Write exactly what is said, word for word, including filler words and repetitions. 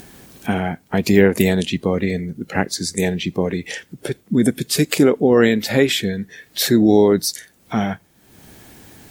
uh, idea of the energy body and the practice of the energy body, but with a particular orientation towards uh,